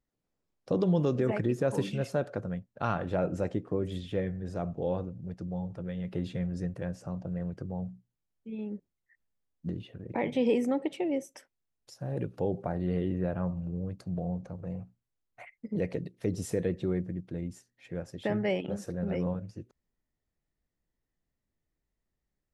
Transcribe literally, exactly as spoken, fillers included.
Todo mundo odeia o Zack Chris e assisti Code. nessa época também. Ah, já Zack Code, Gêmeos a bordo, muito bom também. Aquele Gêmeos em Tensão também, muito bom. Sim. Deixa eu ver Par aqui. de Reis nunca tinha visto. Sério, pô, o Pai de Reis era muito bom também. E aquele Feiticeira de Waverly Place, chegou a assistir? Da Também, Selena também. Gomez. e-